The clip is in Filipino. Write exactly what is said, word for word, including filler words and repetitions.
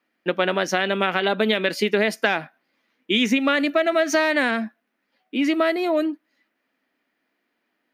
Ano pa naman sana mga kalaban niya? Mercito Gesta. Easy money pa naman sana. Easy money yun.